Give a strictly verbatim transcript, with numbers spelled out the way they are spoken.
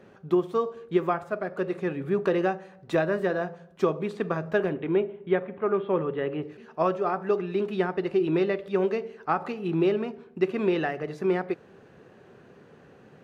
दोस्तों ये WhatsApp app का देखिए रिव्यू करेगा ज़्यादा से ज़्यादा चौबीस से बहत्तर घंटे में ये आपकी प्रॉब्लम सॉल्व हो जाएगी। और जो आप लोग लिंक यहाँ पे देखिए ईमेल ऐड किए होंगे, आपके ईमेल में देखिए मेल आएगा। जैसे मैं यहाँ पे